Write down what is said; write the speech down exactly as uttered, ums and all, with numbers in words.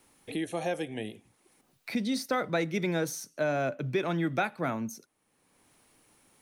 Thank you for having me. Could you start by giving us uh, a bit on your background?